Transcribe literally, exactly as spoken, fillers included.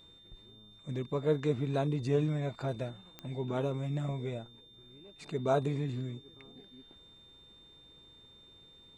उधर पकड़ के फिर लांडी जेल में रखा था, हमको बारह महीना हो गया, इसके बाद रिलीज हुई।